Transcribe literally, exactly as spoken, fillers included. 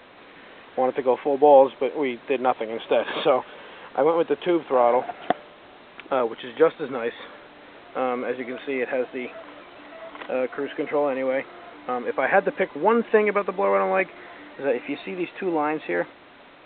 wanted to go full balls, but we did nothing instead. So I went with the tube throttle, uh, which is just as nice. Um, as you can see, it has the uh, cruise control anyway. Um, if I had to pick one thing about the blower I don't like, is that if you see these two lines here,